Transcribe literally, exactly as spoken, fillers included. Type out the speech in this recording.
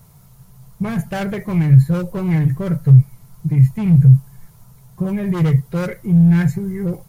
Más tarde comenzó con el corto "Distinto" con el director Ignacio